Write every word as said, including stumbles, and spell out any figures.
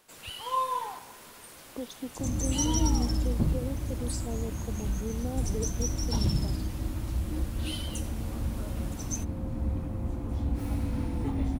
Por su contenido nuestro suele ser usado como emblema de este metal.